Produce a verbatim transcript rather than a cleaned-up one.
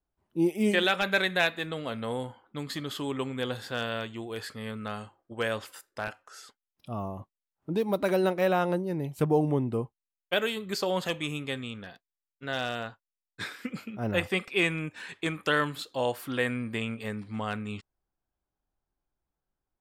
I- I- Kailangan na rin natin nung ano, nung sinusulong nila sa U S ngayon na wealth tax. Oo. Hindi, matagal nang kailangan yan eh, sa buong mundo. Pero yung gusto kong sabihin kanina, na ano? I think in in terms of lending and money,